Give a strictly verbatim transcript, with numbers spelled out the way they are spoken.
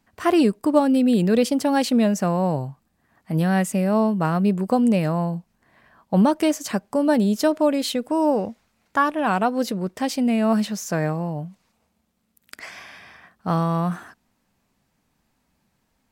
팔이육구 번님이 이 노래 신청하시면서 안녕하세요. 마음이 무겁네요. 엄마께서 자꾸만 잊어버리시고 딸을 알아보지 못하시네요 하셨어요. 어,